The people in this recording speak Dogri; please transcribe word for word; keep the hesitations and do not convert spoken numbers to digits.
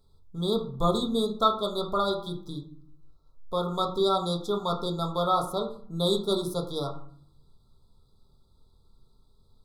में बड़ी मेहनत कन्नै पढ़ाई की पर मतेहाने च मते नंबर हासल नहीं करी सकेआ।